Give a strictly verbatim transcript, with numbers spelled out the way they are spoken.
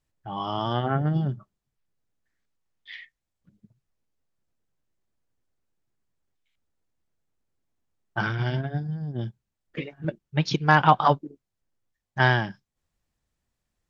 อ๋ออ่าไม่ไม่คิดมากเอาเอาอ่า